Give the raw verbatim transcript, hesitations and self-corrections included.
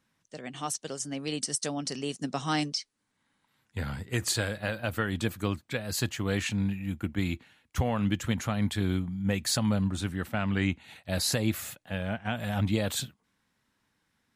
that are in hospitals and they really just don't want to leave them behind. Yeah, it's a, a very difficult uh, situation. You could be torn between trying to make some members of your family uh, safe uh, and yet